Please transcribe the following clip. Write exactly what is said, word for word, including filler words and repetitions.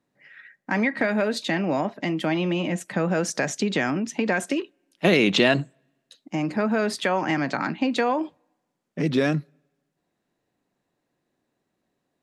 I'm your co-host, Jen Wolf, and joining me is co-host Dusty Jones. Hey, Dusty. Hey, Jen. And co-host Joel Amadon. Hey, Joel. Hey, Jen.